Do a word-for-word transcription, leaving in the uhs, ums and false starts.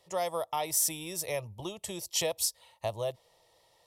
driver I Cs and Bluetooth chips have led